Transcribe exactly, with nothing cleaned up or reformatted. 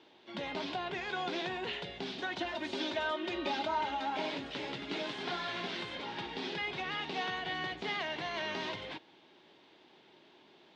내 맘만으로는 널 잡을 수가 없는가 봐.